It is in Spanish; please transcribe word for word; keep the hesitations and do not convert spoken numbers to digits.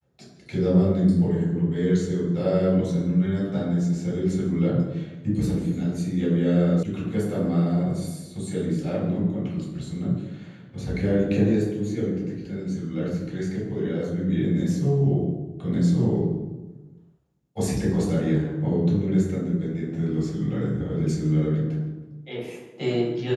quedaban en, por ejemplo, verse o tal, o sea, no era tan necesario el celular y pues al final sí había, yo creo que hasta más socializar, ¿no? Con las personas. O sea, ¿qué, har- qué harías tú si ahorita te quitan el celular? ¿Si crees que podrías vivir en eso o con eso o, o si te costaría? ¿O tú no eres tan dependiente de los celulares, del celular ahorita? Este, yo